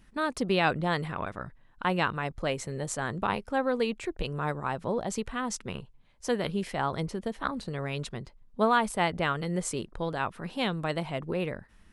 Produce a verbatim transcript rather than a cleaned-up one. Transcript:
Not to be outdone, however, I got my place in the sun by cleverly tripping my rival as he passed me, so that he fell into the fountain arrangement, while I sat down in the seat pulled out for him by the head waiter.